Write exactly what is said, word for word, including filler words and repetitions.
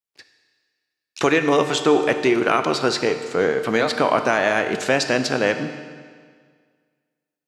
På den måde at forstå, at det er jo et arbejdsredskab for, for mennesker, og der er et fast antal af dem.